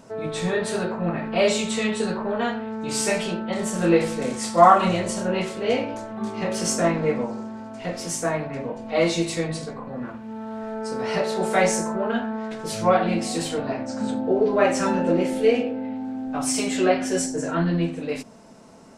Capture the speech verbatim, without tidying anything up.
You turn to the corner. As you turn to the corner, you're sinking into the left leg, spiraling into the left leg, hips are staying level, hips are staying level as you turn to the corner. So the hips will face the corner, this right leg's just relaxed because all the weight's under the left leg, our central axis is underneath the left.